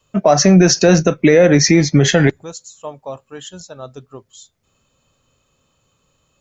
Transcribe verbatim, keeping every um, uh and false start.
Upon passing this test, the player receives mission requests from corporations and other groups.